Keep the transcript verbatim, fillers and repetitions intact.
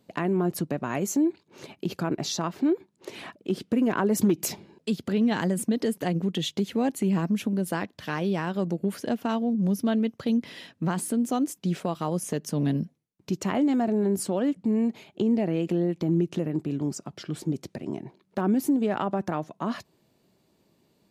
einmal zu beweisen, ich kann es schaffen, ich bringe alles mit. Ich bringe alles mit ist ein gutes Stichwort. Sie haben schon gesagt, drei Jahre Berufserfahrung muss man mitbringen. Was sind sonst die Voraussetzungen? Die Teilnehmerinnen sollten in der Regel den mittleren Bildungsabschluss mitbringen. Da müssen wir aber darauf achten,